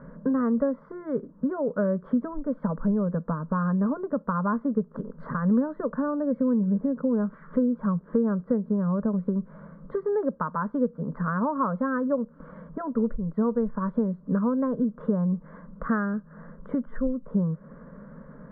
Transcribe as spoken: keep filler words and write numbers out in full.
男的是幼儿其中一个小朋友的爸爸，然后那个爸爸是一个警察。你们要是有看到那个新闻，你们一定跟我一样非常非常震惊然后痛心。就是那个爸爸是一个警察，然后好像他用用毒品之后被发现，然后那一天他去出庭，